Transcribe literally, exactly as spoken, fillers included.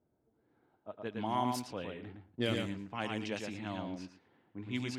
uh, that Moms played yeah. in Fighting Jesse Helms when he was